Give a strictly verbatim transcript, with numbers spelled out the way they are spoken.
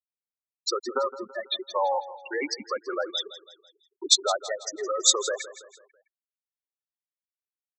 So developing techniques for creative regulation, which is I guess zero, so then